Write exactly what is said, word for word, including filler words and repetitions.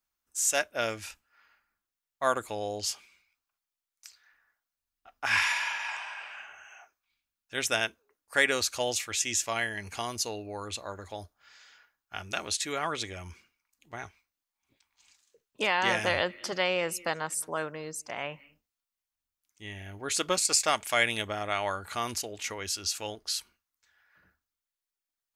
set of articles. There's that Kratos calls for ceasefire in console wars article. Um, that was two hours ago. Wow. Yeah, yeah. There, today has been a slow news day. Yeah, we're supposed to stop fighting about our console choices, folks.